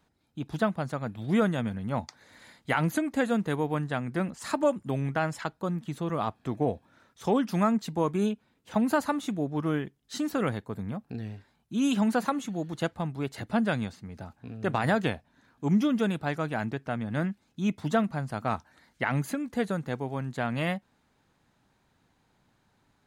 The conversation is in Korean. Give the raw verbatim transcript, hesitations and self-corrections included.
이 부장판사가 누구였냐면요. 양승태 전 대법원장 등 사법농단 사건 기소를 앞두고 서울중앙지법이 형사 삼십오 부를 신설을 했거든요. 네. 이 형사 삼십오 부 재판부의 재판장이었습니다. 음. 근데 만약에 음주운전이 발각이 안 됐다면은 이 부장판사가 양승태 전 대법원장의